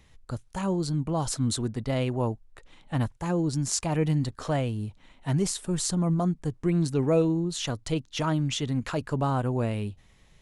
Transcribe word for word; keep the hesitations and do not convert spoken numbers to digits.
A thousand blossoms with the day woke, and a thousand scattered into clay, and this first summer month that brings the rose shall take Giamschid and Kaikobad away.